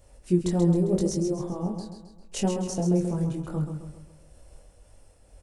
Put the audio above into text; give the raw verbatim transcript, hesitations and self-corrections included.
If you tell me what is in your heart, chance I may find you come.